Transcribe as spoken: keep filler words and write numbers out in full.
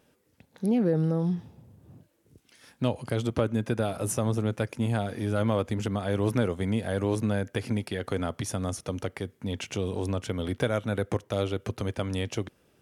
Neviem, no. No, každopádne teda, samozrejme tá kniha je zaujímavá tým, že má aj rôzne roviny, aj rôzne techniky, ako je napísaná. Sú tam také niečo, čo označujeme literárne reportáže, potom je tam niečo,